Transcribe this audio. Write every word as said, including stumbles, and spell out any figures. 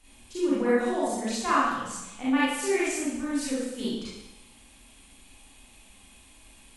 She would wear holes in her stockings and might seriously bruise her feet.